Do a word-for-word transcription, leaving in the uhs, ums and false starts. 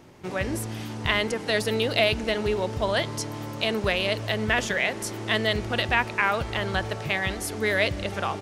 penguins, and if there's a new egg, then we will pull it and weigh it and measure it, and then put it back out and let the parents rear it if at all